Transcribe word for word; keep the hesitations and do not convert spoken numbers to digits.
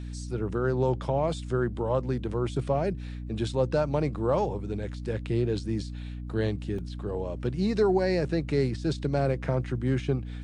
that are very low cost, very broadly diversified, and just let that money grow over the next decade as these grandkids grow up. But either way, I think a systematic contribution